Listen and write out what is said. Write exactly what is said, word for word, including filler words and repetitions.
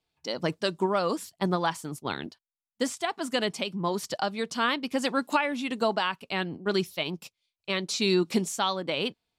like the growth and the lessons learned. This step is going to take most of your time because it requires you to go back and really think and to consolidate